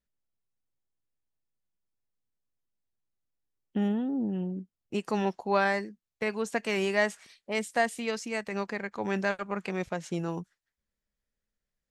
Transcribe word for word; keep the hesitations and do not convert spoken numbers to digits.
Mm, ¿y como cuál te gusta que digas, esta sí o sí la tengo que recomendar porque me fascinó?